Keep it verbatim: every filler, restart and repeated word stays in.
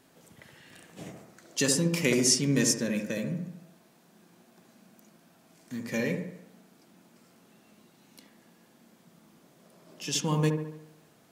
Just in case you missed anything, okay, just want to make